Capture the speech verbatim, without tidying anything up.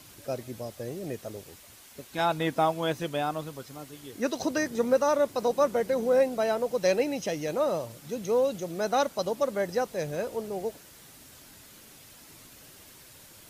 प्रकार की बात है ये नेता लोगों की। तो क्या नेताओं को ऐसे बयानों से बचना चाहिए? ये तो खुद एक जिम्मेदार पदों पर बैठे हुए हैं, इन बयानों को देना ही नहीं चाहिए ना। जो जो जिम्मेदार पदों पर बैठ जाते हैं उन लोगों